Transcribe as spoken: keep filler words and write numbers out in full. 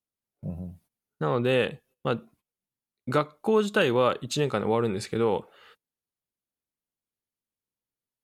うん、なので、まあ、学校自体はいちねんかんで終わるんですけど、